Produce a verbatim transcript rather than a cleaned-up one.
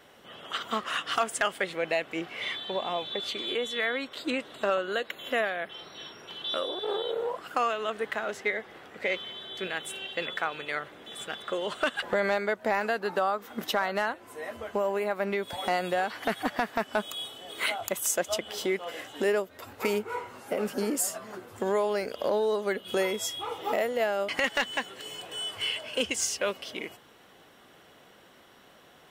How, how selfish would that be? Wow, but she is very cute though. Look at her. Oh, how I love the cows here. Okay, do not step in the cow manure. It's not cool. Remember Panda, the dog from China? Well, we have a new panda. It's such a cute little puppy, and he's rolling all over the place. Hello. He's so cute.